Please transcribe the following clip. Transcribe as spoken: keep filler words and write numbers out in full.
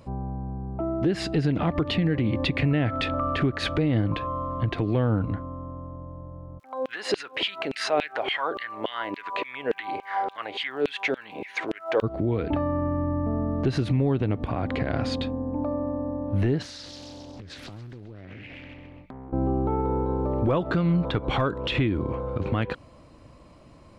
This is an opportunity to connect, to expand, and to learn. This is a peek inside the heart and mind of a community on a hero's journey through a dark wood. This is more than a podcast. This is Found a Way. Welcome to part two of my